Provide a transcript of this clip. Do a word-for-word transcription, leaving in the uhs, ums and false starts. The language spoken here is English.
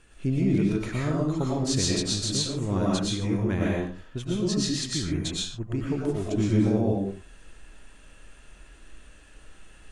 He knew that the calm common sense and self-reliance of the young man, as well as his experience, would be helpful to them all.